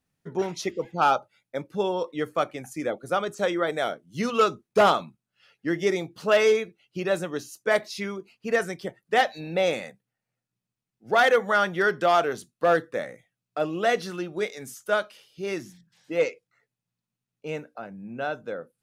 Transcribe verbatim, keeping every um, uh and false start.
Boom Chicka Pop and pull your fucking seat up. Because I'm going to tell you right now, you look dumb. You're getting played. He doesn't respect you. He doesn't care. That man, right around your daughter's birthday, allegedly went and stuck his dick in another